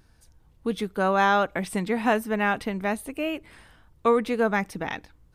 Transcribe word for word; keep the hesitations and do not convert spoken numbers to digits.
Would you go out or send your husband out to investigate, or would you go back to bed?